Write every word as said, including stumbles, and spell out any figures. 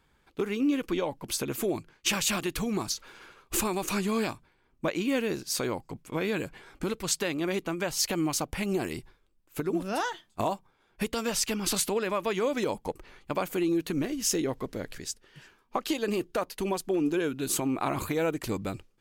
Då ringer det på Jakobs telefon. Tja, tja, det är Thomas. Fan, vad fan gör jag? Vad är det, sa Jakob. Vad är det? Vi håller på att stänga, vi hittar en väska med massa pengar i. Förlåt? Va? Ja, vi hittar en väska med massa stål i. Vad, vad gör vi, Jakob? Ja, varför ringer du till mig, säger Jakob Ökvist. Har killen hittat Thomas Bonderud som arrangerade klubben.